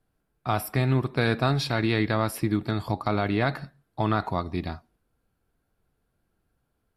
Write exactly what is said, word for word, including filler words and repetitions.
Azken urteetan saria irabazi duten jokalariak honakoak dira.